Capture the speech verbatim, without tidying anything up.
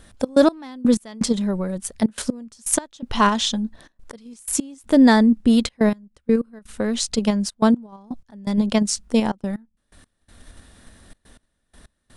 The little man resented her words and flew into such a passion that he seized the nun, beat her, and threw her first against one wall and then against the other.